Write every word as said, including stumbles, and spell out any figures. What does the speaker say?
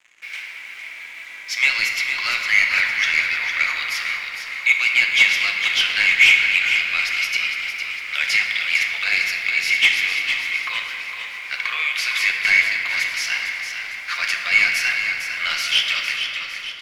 Смелость – главное оружие первопроходцев, ибо нет числа поджидающих их опасностей. Но тем, кто не испугается пересечь звездный Рубикон, откроются все тайны космоса. Хватит бояться, нас ждет.